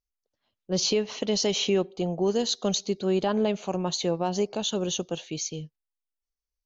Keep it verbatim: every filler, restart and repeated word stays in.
Les xifres així obtingudes constituiran la informació bàsica sobre superfície.